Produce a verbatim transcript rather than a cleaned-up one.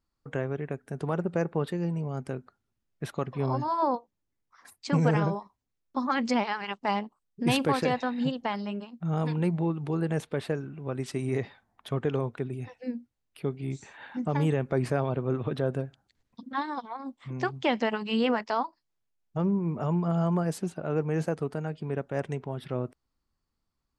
Driver ही रखते हैं, तुम्हारे तो पैर पहुंचेगा ही नहीं वहां तक स्कॉर्पियो में। ओह, चुप रहो। पहुंच जाएगा मेरा पैर। नहीं स्पेशल। पहुंचेगा तो हम हील पहन लेंगे। हाँ हम्म, नहीं, बोल बोल देना स्पेशल वाली चाहिए, छोटे लोगों के लिए, हम्म, क्योंकि अमीर हैं, पैसा हमारे पास बहुत ज्यादा है। हाँ हाँ, तुम हम्म। क्या करोगे ये बताओ। हम हम हम ऐसे, अगर मेरे साथ होता ना कि मेरा पैर नहीं पहुंच रहा होता,